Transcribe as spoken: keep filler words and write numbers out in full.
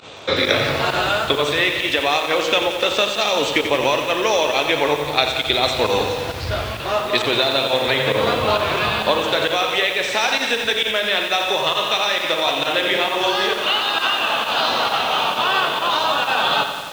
तो बस एक ही जवाब है उसका मुख्तसर सा, उसके ऊपर गौर कर लो और आगे बढ़ो, आज की क्लास पढ़ो, इसमें ज़्यादा गौर नहीं करो। और उसका जवाब यह है कि सारी जिंदगी मैंने अल्लाह को हाँ कहा, एक दफा अल्लाह ने भी हाँ बोल दिया।